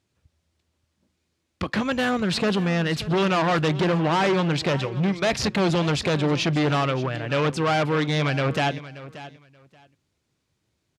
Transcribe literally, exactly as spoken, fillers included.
But coming down on their schedule, man, it's really not hard. They get Hawaii on their schedule. New Mexico's on their schedule, which should be an auto win. I know it's a rivalry game. I know it's at.